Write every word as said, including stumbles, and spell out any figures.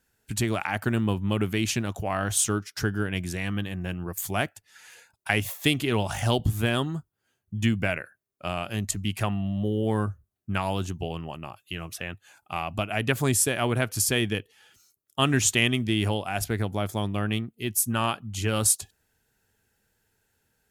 particular acronym of motivation, acquire, search, trigger, and examine, and then reflect, I think it'll help them do better uh, and to become more knowledgeable and whatnot. You know what I'm saying? Uh, but I definitely say, I would have to say that understanding the whole aspect of lifelong learning, it's not just